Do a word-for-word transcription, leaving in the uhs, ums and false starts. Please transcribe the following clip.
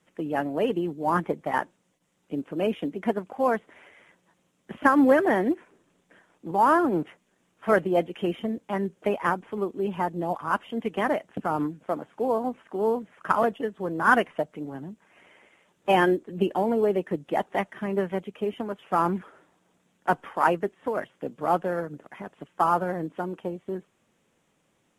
the young lady wanted that information because, of course, some women longed for the education, and they absolutely had no option to get it from, from a school. Schools, colleges were not accepting women. And the only way they could get that kind of education was from a private source, their brother, perhaps a father in some cases.